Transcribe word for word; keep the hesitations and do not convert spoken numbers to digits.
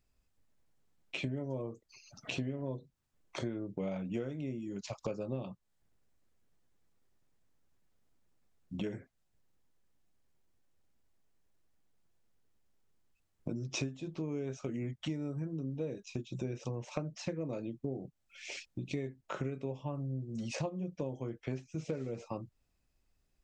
김영학, 김영학, 그, 뭐야, 여행의 이유 작가잖아. 여, 아니, 제주도에서 읽기는 했는데, 제주도에서 산 책은 아니고, 이게 그래도 한 이, 삼 년 동안 거의 베스트셀러에 산.